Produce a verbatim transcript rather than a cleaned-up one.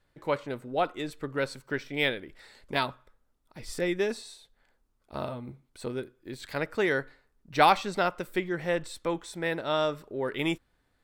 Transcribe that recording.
the question of what is progressive Christianity. Now, I say this um, so that it's kind of clear. Josh is not the figurehead spokesman of or anything